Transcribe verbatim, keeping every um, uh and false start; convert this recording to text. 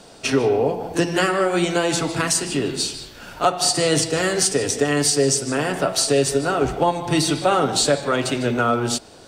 jaw, the narrower your nasal passages. Upstairs, downstairs, downstairs the mouth, upstairs the nose. One piece of bone separating the nose